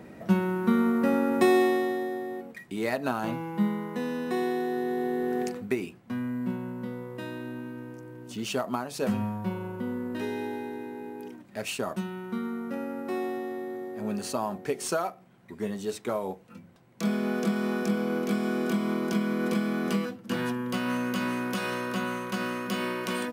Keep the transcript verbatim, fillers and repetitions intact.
E add nine, B, G sharp minor seven, F sharp. And when the song picks up, we're going to just go